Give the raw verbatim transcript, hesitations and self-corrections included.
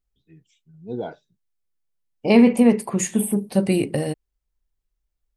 diye düşünüyorum. Ne dersin? Evet evet, kuşkusuz tabii